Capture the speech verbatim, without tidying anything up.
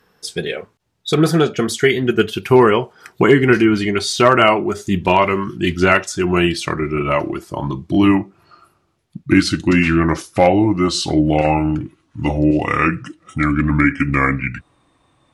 this video. So I'm just going to jump straight into the tutorial. What you're going to do is you're going to start out with the bottom the exact same way you started it out with on the blue. Basically, you're going to follow this along the whole egg, and you're going to make it ninety degrees.